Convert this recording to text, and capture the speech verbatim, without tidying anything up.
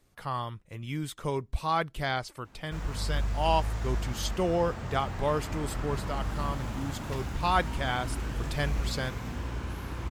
com and use code podcast for ten percent off. Go to store dot barstool sports dot com and use code podcast for ten percent